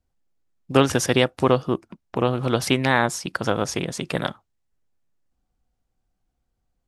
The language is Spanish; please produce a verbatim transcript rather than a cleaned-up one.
Dulce sería puros, du- puros golosinas y cosas así, así que no.